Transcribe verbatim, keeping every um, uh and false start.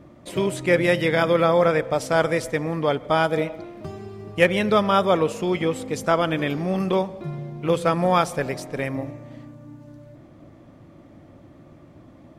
Jesús, que había llegado la hora de pasar de este mundo al Padre, y habiendo amado a los suyos que estaban en el mundo, los amó hasta el extremo.